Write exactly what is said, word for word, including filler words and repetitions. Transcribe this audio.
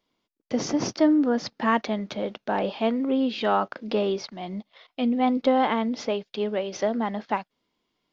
The system was patented by Henry Jacques Gaisman, inventor and safety razor manufacturer.